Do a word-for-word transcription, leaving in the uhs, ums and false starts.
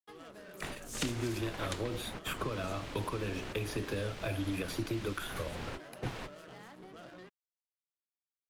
Il devient un Rhodes Scholar au collège Exeter à l'université d'Oxford.